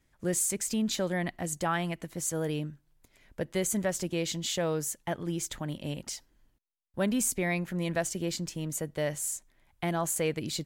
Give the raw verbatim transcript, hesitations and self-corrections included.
lists sixteen children as dying at the facility, but this investigation shows at least twenty-eight. Wendy Spearing from the investigation team said this, and I'll say that you should